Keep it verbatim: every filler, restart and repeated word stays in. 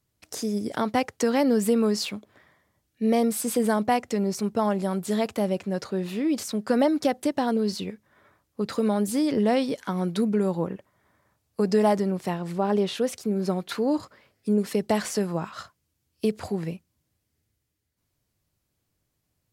qui impacteraient nos émotions. Même si ces impacts ne sont pas en lien direct avec notre vue, ils sont quand même captés par nos yeux. Autrement dit, l'œil a un double rôle. Au-delà de nous faire voir les choses qui nous entourent, il nous fait percevoir, éprouver.